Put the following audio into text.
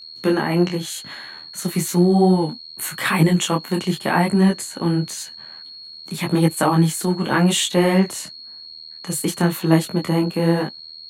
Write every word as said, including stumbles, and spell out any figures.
Bin eigentlich sowieso für keinen Job wirklich geeignet und ich habe mich jetzt auch nicht so gut angestellt, dass ich dann vielleicht mir denke,